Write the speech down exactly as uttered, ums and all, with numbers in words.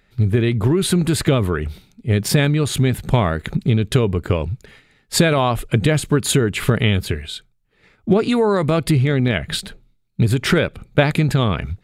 that a gruesome discovery at Samuel Smith Park in Etobicoke set off a desperate search for answers. What you are about to hear next is a trip back in time